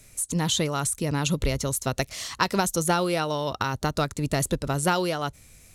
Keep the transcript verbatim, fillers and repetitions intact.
našej lásky a nášho priateľstva. Tak ak vás to zaujalo a táto aktivita es pé pé vás zaujala,